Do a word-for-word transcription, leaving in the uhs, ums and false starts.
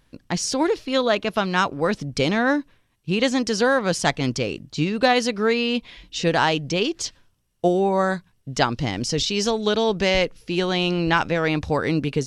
I sort of feel like if I'm not worth dinner, he doesn't deserve a second date. Do you guys agree? Should I date or dump him? So she's a little bit feeling not very important because